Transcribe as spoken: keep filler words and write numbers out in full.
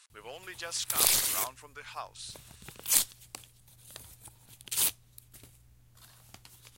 We've only just come around from the house.